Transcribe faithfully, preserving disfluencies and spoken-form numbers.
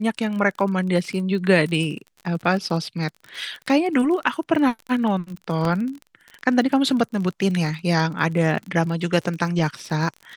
banyak yang merekomendasiin juga di apa sosmed. Kayaknya dulu aku pernah nonton, kan tadi kamu sempat nyebutin ya, yang ada drama juga tentang jaksa.